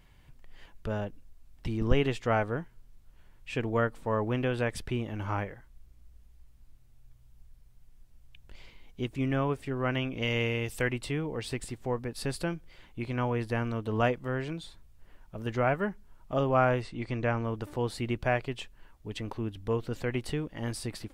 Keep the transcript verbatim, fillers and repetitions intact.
but the latest driver should work for Windows X P and higher. If you know if you're running a thirty-two or sixty-four bit system, you can always download the light versions of the driver. Otherwise, you can download the full C D package, which includes both the thirty-two and sixty-four.